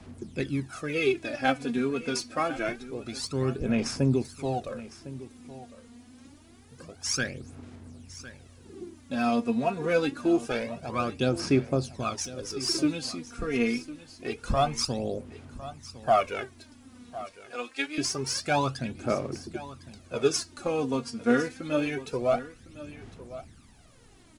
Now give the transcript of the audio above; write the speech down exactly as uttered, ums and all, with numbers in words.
that you create that have to do with this project will be stored in a single folder. In a single folder. Click Save. Save. Now, the one really cool thing about Dev C plus plus is as soon as you create a console project, it'll give you some skeleton code. Now, this code looks very familiar to what